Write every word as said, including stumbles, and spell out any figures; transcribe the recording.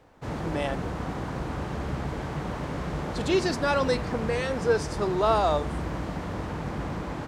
commandment. So Jesus not only commands us to love,